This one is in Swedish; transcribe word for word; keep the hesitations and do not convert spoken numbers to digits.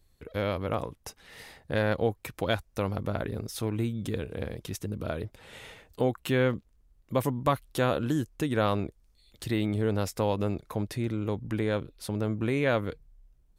överallt. Eh, och på ett av de här bergen så ligger eh, Kristineberg. Och eh, bara för att backa lite grann kring hur den här staden kom till och blev som den blev,